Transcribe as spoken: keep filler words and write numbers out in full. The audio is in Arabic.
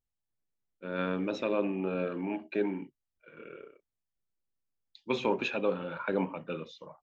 آه، مثلا آه، ممكن آه، بص هو مفيش حاجة حاجة محددة الصراحة.